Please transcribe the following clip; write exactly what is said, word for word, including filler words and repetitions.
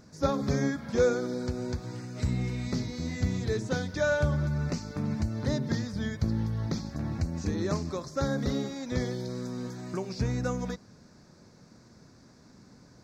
Sors du pieu, il est cinq heures, et puis zut, j'ai encore cinq minutes, plongé dans mes...